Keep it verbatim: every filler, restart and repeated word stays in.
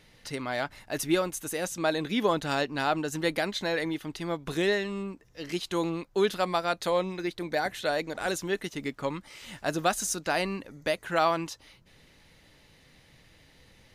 Thema, ja. Als wir uns das erste Mal in Riva unterhalten haben, da sind wir ganz schnell irgendwie vom Thema Brillen Richtung Ultramarathon, Richtung Bergsteigen und alles Mögliche gekommen. Also was ist so dein Background?